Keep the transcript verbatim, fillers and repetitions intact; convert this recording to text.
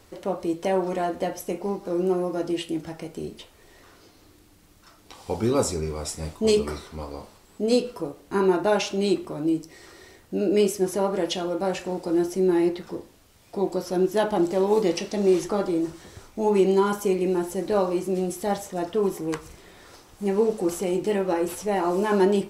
Popijte ura da biste kupili novogodišnji paketić. Obilazili vas neko od ovih malo? Niko, ama baš niko. Mi smo se obraćali baš koliko nas ima etiku, koliko sam zapamtila ovdje četrnaest godina. U ovim naseljima se dole iz ministarstva Tuzli. Ne vuku se i drva i sve, ali nama niko.